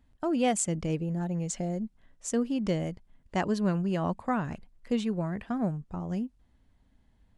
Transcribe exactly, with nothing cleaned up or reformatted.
"Oh, yes," said Davy, nodding his head. "So he did. That was when we all cried, 'cause you weren't home, Polly."